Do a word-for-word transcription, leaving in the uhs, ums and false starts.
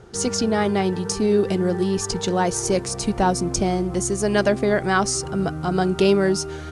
sixty-nine ninety-two and released July sixth two thousand ten. This is another favorite mouse um, among gamers.